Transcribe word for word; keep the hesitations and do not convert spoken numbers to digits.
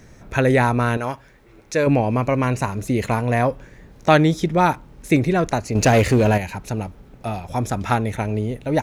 ภรรยามาเนาะเจอหมอมาประมาณ สามสี่ ครั้งแล้วตอนนี้คิดว่าสิ่งที่เราตัดสินใจคืออะไรครับสำหรับความสัมพันธ์ในครั้งนี้แล้วอยาก